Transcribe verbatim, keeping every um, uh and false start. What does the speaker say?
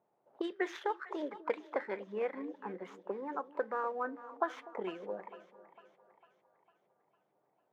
Hy besocht yn de tritiger jierren om de stean op te bouwen as skriuwer.